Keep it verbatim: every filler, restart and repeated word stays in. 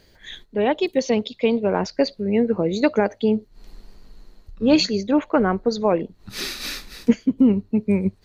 Do jakiej piosenki Cain Velasquez powinien wychodzić do klatki? Jeśli zdrówko nam pozwoli.